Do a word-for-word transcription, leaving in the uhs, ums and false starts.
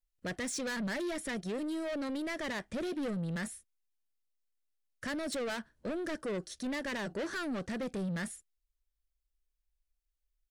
私は毎朝牛乳を飲みながらテレビを見ます。彼女は音楽を聴きながらご飯を食べています。